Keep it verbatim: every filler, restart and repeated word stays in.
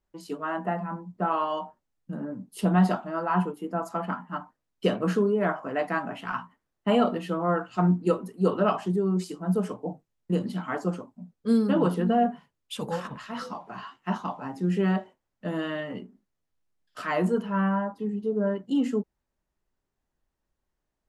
喜欢带他们到嗯全班小朋友拉出去到操场上捡个树叶回来干个啥。还有的时候他们有有的老师就喜欢做手工，领着小孩做手工。嗯，所以我觉得手工还好吧，还好吧，就是呃孩子他就是这个艺术